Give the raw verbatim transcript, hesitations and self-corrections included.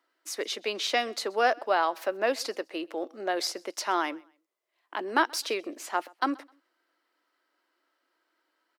which have been shown to work well for most of the people most of the time. And MAP students have ample